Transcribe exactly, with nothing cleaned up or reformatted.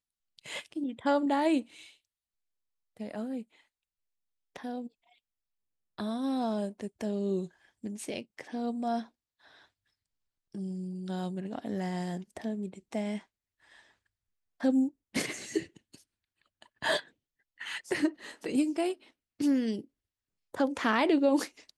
Cái gì thơm đây? Trời ơi, thơm. Ờ, từ từ, mình sẽ thơm, ờ, ừm, ờ, mình gọi là thơm gì để ta? Thơm tự nhiên cái thơm Thái được không?